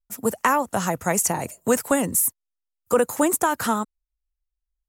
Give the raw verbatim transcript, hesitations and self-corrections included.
without the high price tag with Quince. Go to quince dot com.